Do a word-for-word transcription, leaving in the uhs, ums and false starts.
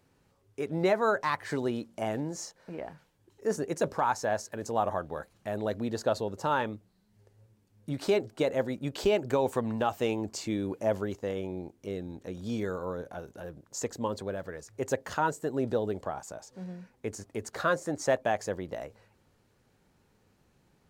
it never actually ends. Yeah. Listen, it's a process and it's a lot of hard work. And like we discuss all the time, you can't get every, you can't go from nothing to everything in a year or a, a six months or whatever it is. It's a constantly building process. Mm-hmm. It's it's constant setbacks every day.